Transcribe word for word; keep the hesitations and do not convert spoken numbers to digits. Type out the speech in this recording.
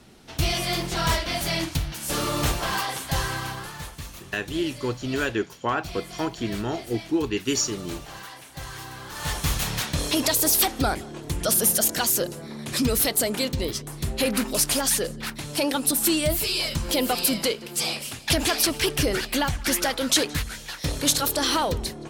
La ville continua de croître tranquillement au cours des décennies. Hey, das ist fett, Mann. Das ist das Krasse. Nur fett sein gilt nicht. Hey, du brauchst Klasse. Kein Gramm zu viel, kein Bauch zu dick. Kein Platz für Pickel, glatt, gestylt und schick. Gestraffte Haut,